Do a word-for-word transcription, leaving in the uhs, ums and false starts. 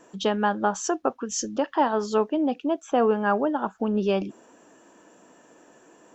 Ǧamal Laṣab akked Ṣaddiq Iɛeẓẓugen akken ad d-tawi awal ɣef wungal-a.